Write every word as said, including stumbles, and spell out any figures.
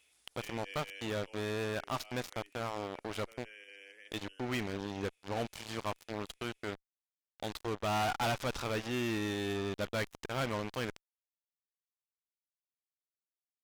C'est mon père qui avait un semestre à faire euh, au Japon. Et du coup, oui, mais il a vraiment pu vivre à fond le truc euh, entre bah, à la fois travailler et là-bas, et cetera. Mais en même temps, il